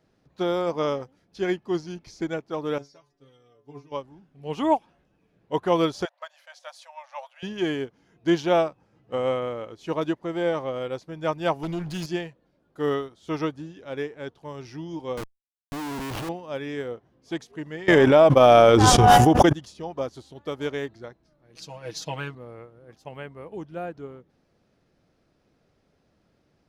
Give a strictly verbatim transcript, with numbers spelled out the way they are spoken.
Euh, Thierry Kozik, sénateur de la Sarthe, euh, bonjour à vous. Bonjour. Au cœur de cette manifestation aujourd'hui, et déjà euh, sur Radio Prévert euh, la semaine dernière, vous nous le disiez que ce jeudi allait être un jour euh, où les gens allaient euh, s'exprimer, et là, bah, vos prédictions bah, se sont avérées exactes. Elles sont, elles sont même, euh, elles sont même au-delà de...